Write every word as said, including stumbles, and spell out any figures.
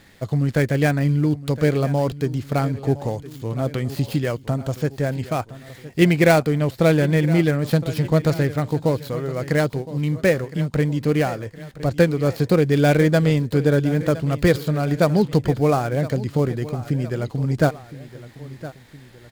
La comunità italiana è in lutto per la morte di Franco Cozzo, nato in Sicilia ottantasette anni fa. Emigrato in Australia nel millenovecentocinquantasei, Franco Cozzo aveva creato un impero imprenditoriale partendo dal settore dell'arredamento ed era diventato una personalità molto popolare anche al di fuori dei confini della comunità.